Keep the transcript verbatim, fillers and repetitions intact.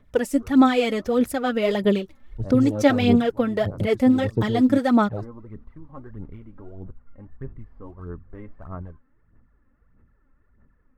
പ്രസിദ്ധമായ രഥോത്സവ വേളകളിൽ തുണിച്ചമയങ്ങൾ കൊണ്ട് രഥങ്ങൾ അലങ്കൃതമാക്കും.